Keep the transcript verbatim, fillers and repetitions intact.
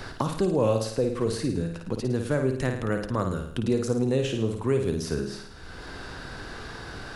Afterwards they proceeded, but in a very temperate manner, to the examination of grievances.